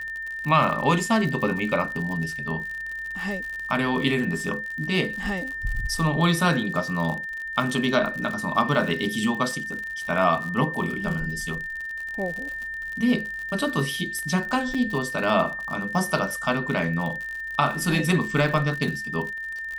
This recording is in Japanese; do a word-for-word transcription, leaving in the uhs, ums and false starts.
まあ、オイルサーディンとかでもいいかなって思うんですけど、はい。あれを入れるんですよ。で、はい。そのオイルサーディンかそのアンチョビがなんかその油で液状化してきた、きたら、ブロッコリーを炒めるんですよ。ほうほう。で、まあ、ちょっとひ若干火通したら、あのパスタが浸かるくらいの、あ、それはい。全部フライパンでやってるんですけど、